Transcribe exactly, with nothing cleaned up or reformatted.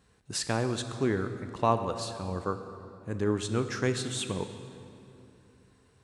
The sky was clear and cloudless, however, and there was no trace of smoke.